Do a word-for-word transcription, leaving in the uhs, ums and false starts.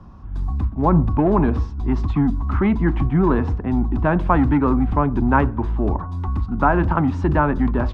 One bonus is to create your to-do list and identify your big ugly frog the night before. So by the time you sit down at your desk,